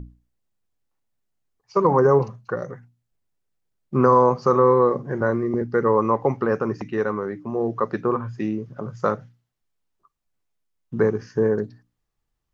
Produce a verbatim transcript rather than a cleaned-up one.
Eso lo voy a buscar. No, solo el anime, pero no completo ni siquiera. Me vi como capítulos así al azar. Berserk.